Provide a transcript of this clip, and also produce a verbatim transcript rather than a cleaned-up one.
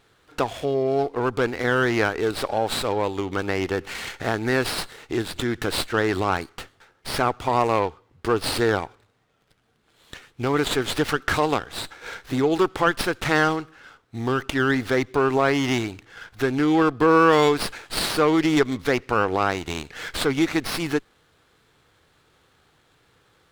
The whole urban area is also illuminated, and this is due to stray light. Sao Paulo, Brazil. Notice there's different colors. The older parts of town, mercury vapor lighting. The newer boroughs, sodium vapor lighting. So you can see the